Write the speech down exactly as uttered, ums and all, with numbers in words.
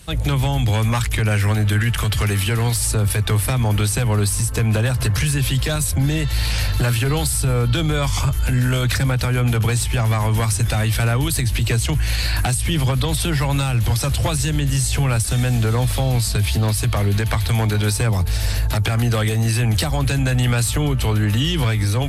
Le cinq novembre marque la journée de lutte contre les violences faites aux femmes. En Deux-Sèvres, le système d'alerte est plus efficace, mais la violence demeure. Le crématorium de Bressuire va revoir ses tarifs à la hausse. Explication à suivre dans ce journal. Pour sa troisième édition, la semaine de l'enfance, financée par le département des Deux-Sèvres, a permis d'organiser une quarantaine d'animations autour du livre. Exemple